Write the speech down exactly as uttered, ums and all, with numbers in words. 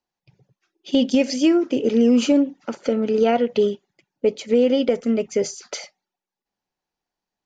He gives you the illusion of familiarity which really doesn't exist.